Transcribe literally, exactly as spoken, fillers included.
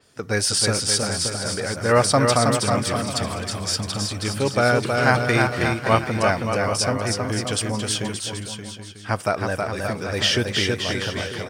that there's a certain sense. There are some times when you feel tired, sometimes you do feel bad, happy, or up and down. There are some people who just want to have that level. They think that they should be like a